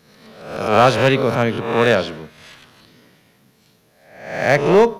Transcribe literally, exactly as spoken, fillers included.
রাজবাড়ি কথা আমি একটু পরে আসবো। এক লোক